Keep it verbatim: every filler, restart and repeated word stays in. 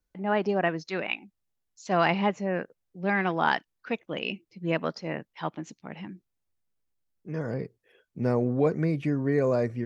had no idea what I was doing. So I had to learn a lot quickly to be able to help and support him. All right. Now, what made you realize you